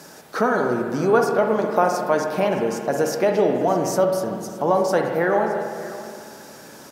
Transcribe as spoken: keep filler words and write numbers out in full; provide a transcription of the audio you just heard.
Currently, the U S government classifies cannabis as a Schedule one substance alongside heroin,